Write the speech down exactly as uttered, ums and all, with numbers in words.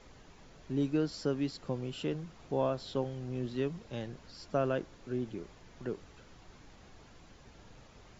Legal Service Commission, Hua Song Museum and Starlight Radio Road.